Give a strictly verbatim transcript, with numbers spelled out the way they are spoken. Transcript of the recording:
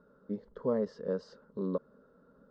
twice as long.